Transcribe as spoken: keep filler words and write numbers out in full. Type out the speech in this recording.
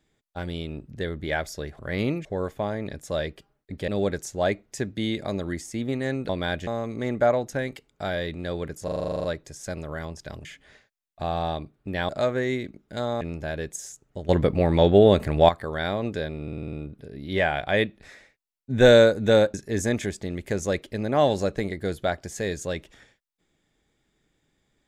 I mean, there would be absolutely range, horrifying. It's like, again, I know what it's like to be on the receiving end. I'll imagine a main battle tank. I know what it's like to send the rounds down. Um, now of a, um, that it's a little bit more mobile and can walk around. And yeah, I, the, the is interesting because like in the novels, I think it goes back to say is like,